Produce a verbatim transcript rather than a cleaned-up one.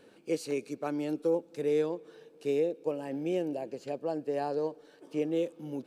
Ese equipamiento creo que con la enmienda que se ha planteado tiene mucho